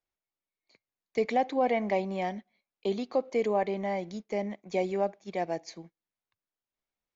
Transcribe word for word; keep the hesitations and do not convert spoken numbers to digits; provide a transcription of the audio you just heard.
Teklatuaren gainean helikopteroarena egiten jaioak dira batzu.